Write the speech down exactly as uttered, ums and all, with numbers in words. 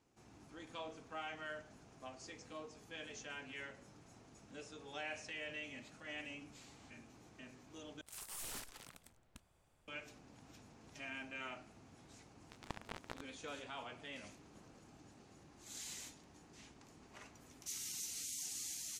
Three coats of primer, about six coats of finish on here. This is the last sanding and cranning and and a little bit. And uh, I'm going to show you how I paint them.